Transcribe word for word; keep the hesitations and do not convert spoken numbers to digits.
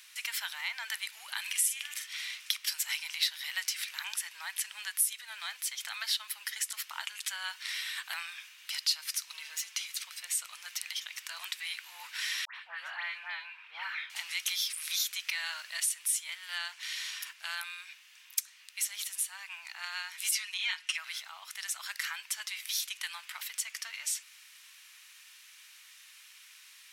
Der Verein an der W U angesiedelt, gibt uns eigentlich schon relativ lang, seit neunzehnhundertsiebenundneunzig, damals schon von Christoph Badl, der ähm, Wirtschaftsuniversitätsprofessor und natürlich Rektor und W U. Also ein, ein, ja, ein wirklich wichtiger, essentieller, ähm, wie soll ich denn sagen, äh, Visionär, glaube ich auch, der das auch erkannt hat, wie wichtig der Non-Profit-Sektor ist.